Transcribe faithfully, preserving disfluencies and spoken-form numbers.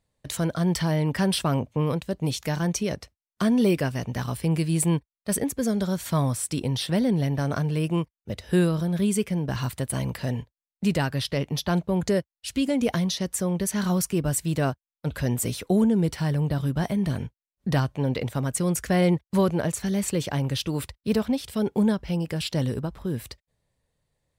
von Anteilen kann schwanken und wird nicht garantiert. Anleger werden darauf hingewiesen, dass insbesondere Fonds, die in Schwellenländern anlegen, mit höheren Risiken behaftet sein können. Die dargestellten Standpunkte spiegeln die Einschätzung des Herausgebers wider und können sich ohne Mitteilung darüber ändern. Daten und Informationsquellen wurden als verlässlich eingestuft, jedoch nicht von unabhängiger Stelle überprüft.